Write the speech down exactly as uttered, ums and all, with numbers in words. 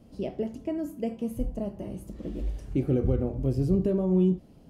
Platícanos de qué se trata este proyecto. Híjole, bueno, pues es un tema muy